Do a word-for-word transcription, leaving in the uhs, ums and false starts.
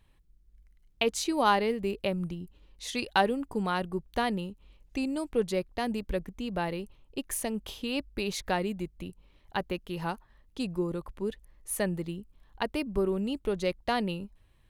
HURL ਦੇ MD ਸ਼੍ਰੀ ਅਰੁਣ ਕੁਮਾਰ ਗੁਪਤਾ ਨੇ ਤਿੰਨੋਂ ਪ੍ਰੋਜੈਕਟਾਂ ਦੀ ਪ੍ਰਗਤੀ ਬਾਰੇ ਇੱਕ ਸੰਖੇਪ ਪੇਸ਼ਕਾਰੀ ਦਿੱਤੀ ਅਤੇ ਕਿਹਾ ਕੀ ਗੋਰਖਪੁਰ, ਸਿੰਦਰੀ ਅਤੇ ਬਰੌਨੀ ਪ੍ਰੋਜੈਕਟਾਂ ਨੇ